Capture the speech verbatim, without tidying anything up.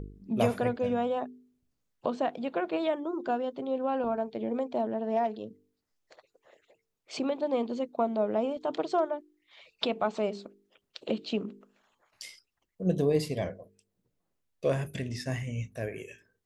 la Yo creo que yo afectan. haya, o sea, yo creo que ella nunca había tenido el valor anteriormente de hablar de alguien. ¿Sí me entendés? Entonces, cuando habláis de esta persona, ¿qué pasa eso? Es chimbo. Bueno, te voy a decir algo. Todo es aprendizaje en esta vida.